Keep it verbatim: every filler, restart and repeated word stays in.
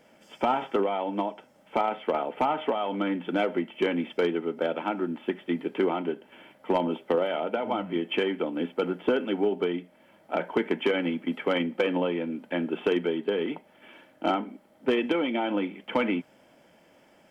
Faster rail, not fast rail. Fast rail means an average journey speed of about one hundred sixty to two hundred kilometres per hour. That won't be achieved on this, but it certainly will be a quicker journey between Beenleigh and, and the C B D. Um, they're doing only twenty